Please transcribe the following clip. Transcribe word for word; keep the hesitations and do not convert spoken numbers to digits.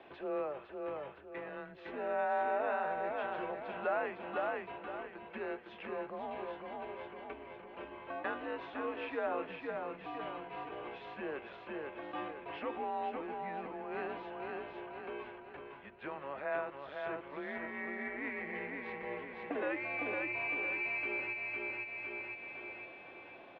Tough, tough, inside. Jump to life, life, the death struggles. And this so shout, shout, shout. She said, said, trouble with you is, you don't know how to say please. Hey, hey.